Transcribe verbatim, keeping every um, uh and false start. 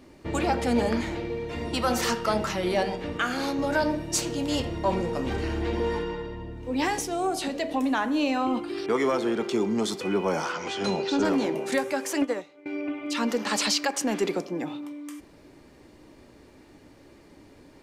우리 학교는 이번 사건 관련 아무런 책임이 없는 겁니다. 우리 한수 절대 범인 아니에요. 여기 와서 이렇게 음료수 돌려봐야 아무 소용없어요. 선생님, 우리 학교 학생들 저한테는 다 자식 같은 애들이거든요.